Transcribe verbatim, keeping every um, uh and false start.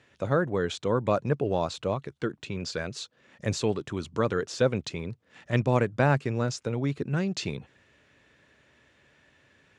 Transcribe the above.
The hardware store bought Nippewa stock at thirteen cents and sold it to his brother at seventeen and bought it back in less than a week at nineteen.